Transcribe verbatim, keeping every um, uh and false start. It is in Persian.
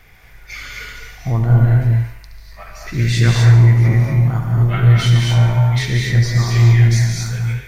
هنر پیشه‌های محبوب شما چه کسانی هستند؟